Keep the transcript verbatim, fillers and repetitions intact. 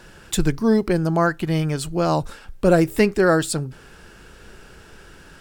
to the group and the marketing as well. But I think there are some